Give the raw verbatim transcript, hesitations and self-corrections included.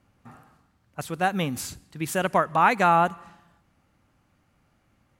That's what that means, to be set apart by God